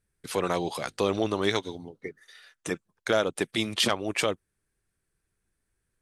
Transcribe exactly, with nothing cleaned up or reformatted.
que fueron agujas. Todo el mundo me dijo que como que te, claro, te pincha mucho al